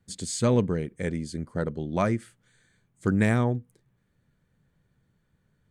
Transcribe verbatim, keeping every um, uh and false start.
to celebrate Eddie's incredible life. For now,